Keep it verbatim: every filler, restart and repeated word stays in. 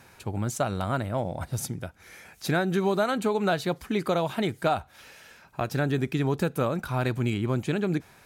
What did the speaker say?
조금은 쌀랑하네요 하셨습니다. 지난주보다는 조금 날씨가 풀릴 거라고 하니까 아, 지난주에 느끼지 못했던 가을의 분위기 이번 주에는 좀 느...